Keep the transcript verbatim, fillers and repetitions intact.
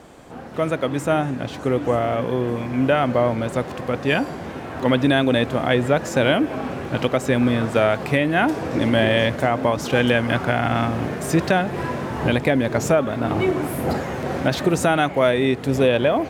Kwanza kabisa nashukuru kwa muda ambao umeweza kutupatia. Kwa majina yangu naitwa Isaac Serem, natoka sehemu za Kenya. Nimekaa hapa Australia miaka sita, naelekea miaka saba na nashukuru sana kwa hii tuzo ya leo.